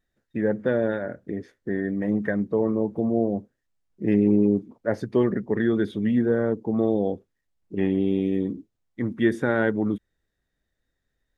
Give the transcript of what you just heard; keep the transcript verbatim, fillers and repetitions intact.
Siddhartha, este, me encantó, ¿no? Cómo eh, hace todo el recorrido de su vida, cómo eh, empieza a evolucionar